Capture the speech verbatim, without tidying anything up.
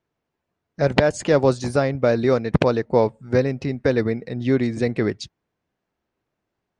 Arbatskaya was designed by Leonid Poliakov, Valentin Pelevin and Yuri Zenkevich.